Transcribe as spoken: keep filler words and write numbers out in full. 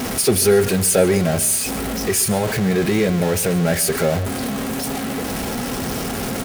It's observed in Sabinas, a small community in northern Mexico.